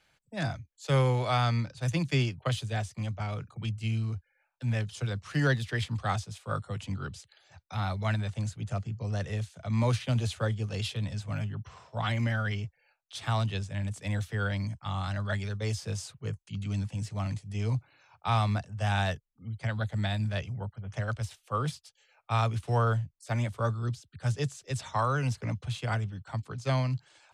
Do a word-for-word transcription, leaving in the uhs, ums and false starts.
Yeah. So, um, so I think the question is asking about could we do in the sort of the pre-registration process for our coaching groups. Uh, one of the things we tell people that if emotional dysregulation is one of your primary challenges and it's interfering on a regular basis with you doing the things you wanting to do, um, that we kind of recommend that you work with a therapist first uh, before signing up for our groups because it's it's hard and it's going to push you out of your comfort zone.